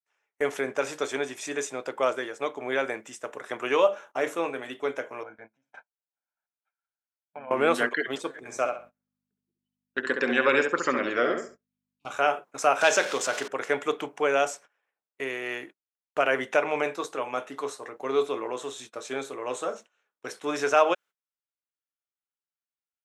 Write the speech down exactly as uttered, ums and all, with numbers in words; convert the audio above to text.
enfrentar situaciones difíciles si no te acuerdas de ellas, ¿no? Como ir al dentista, por ejemplo. Yo ahí fue donde me di cuenta con lo del dentista. Bueno, al menos lo que me hizo pensar. ¿De que tenía varias personalidades? Ajá, o sea, ajá, exacto. O sea, que por ejemplo tú puedas, eh, para evitar momentos traumáticos o recuerdos dolorosos o situaciones dolorosas, pues tú dices, ah, bueno,